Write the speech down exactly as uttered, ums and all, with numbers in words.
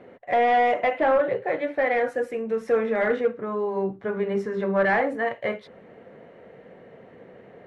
É, é que a única diferença, assim, do Seu Jorge pro, pro Vinícius de Moraes, né, é que